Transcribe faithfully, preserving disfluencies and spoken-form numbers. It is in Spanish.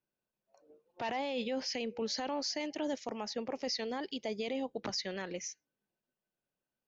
Para ello, se impulsaron centros de formación profesional y talleres ocupacionales.